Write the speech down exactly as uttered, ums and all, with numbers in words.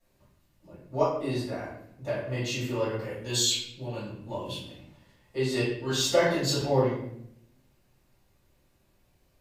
Like, what is that that makes you feel like, okay, this woman loves me? Is it respect and supporting